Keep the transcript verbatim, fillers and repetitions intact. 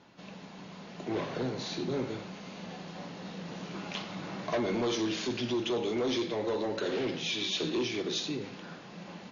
Ouais, c'est dingue. Ah, mais moi, je le fais tout autour de moi, j'étais encore dans le camion, je dis, ça y est, je vais rester.